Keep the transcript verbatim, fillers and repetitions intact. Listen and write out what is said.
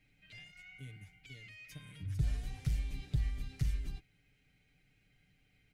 in in time.